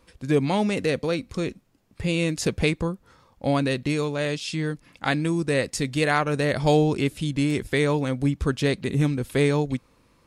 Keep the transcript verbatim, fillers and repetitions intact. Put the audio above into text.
The moment that Blake put pen to paper on that deal last year, I knew that to get out of that hole, if he did fail and we projected him to fail, we